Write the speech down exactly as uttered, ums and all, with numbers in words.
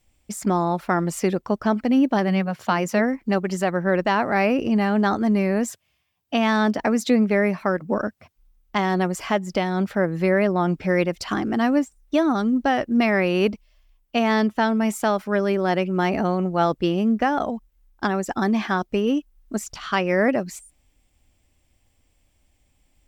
small pharmaceutical company by the name of Pfizer. Nobody's ever heard of that, right? You know, not in the news. And I was doing very hard work. And I was heads down for a very long period of time. And I was young, but married, and found myself really letting my own well-being go. And I was unhappy, was tired. I was